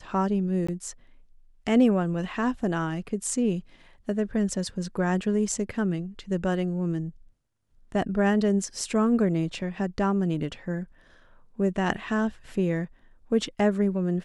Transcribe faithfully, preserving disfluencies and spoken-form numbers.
haughty moods. Anyone with half an eye could see that the princess was gradually succumbing to the budding woman, that Brandon's stronger nature had dominated her with that half fear which every woman